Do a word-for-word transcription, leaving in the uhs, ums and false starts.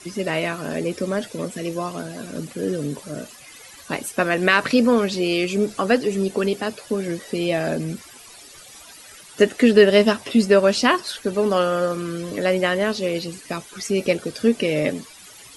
Tu sais d'ailleurs, euh, les tomates, je commence à les voir euh, un peu, donc euh, ouais, c'est pas mal. Mais après, bon, j'ai, je, en fait, je m'y connais pas trop. Je fais, euh, peut-être que je devrais faire plus de recherches, parce que bon, dans l'année dernière, j'ai, j'ai essayé de faire pousser quelques trucs et